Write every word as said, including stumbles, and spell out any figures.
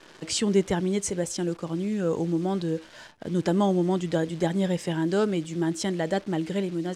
L'action déterminée de Sébastien Lecornu euh, au moment de, notamment au moment du, du dernier référendum et du maintien de la date malgré les menaces